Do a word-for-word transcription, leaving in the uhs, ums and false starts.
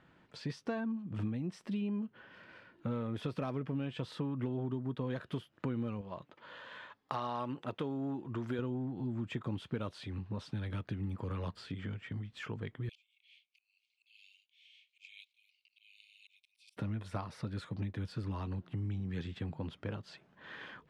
systém, v mainstream. My jsme strávili poměrně času dlouhou dobu toho, jak to pojmenovat. A, a tou důvěrou vůči konspiracím, vlastně negativní korelací, že čím víc člověk věří. Systém je v zásadě schopný ty věci zvládnout, tím méně věří těm konspiracím.